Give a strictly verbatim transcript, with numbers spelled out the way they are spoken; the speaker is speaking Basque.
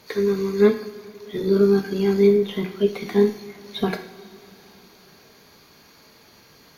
Autonomoak beldurgarria den zerbaitetan sartu.